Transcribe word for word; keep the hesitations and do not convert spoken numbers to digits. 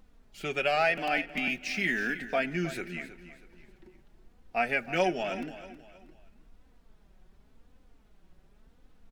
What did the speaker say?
so that I might be cheered by news of you. I have no one